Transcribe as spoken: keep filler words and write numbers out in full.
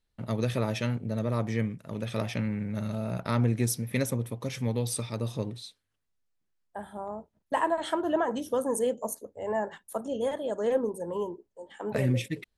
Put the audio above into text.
او داخل عشان ده انا بلعب جيم، او داخل عشان آه، اعمل جسم. في ناس ما بتفكرش في موضوع الصحة ده خالص. اها. لا انا الحمد لله ما عنديش وزن زايد اصلا، يعني انا بفضل الله رياضيه من زمان، يعني الحمد لا هي مش لله. فكرة